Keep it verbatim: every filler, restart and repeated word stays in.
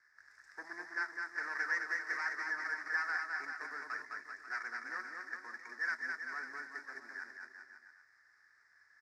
Comunica que los rebeldes se vayan en retirada en todo el país. La rebelión se considera virtualmente terminada.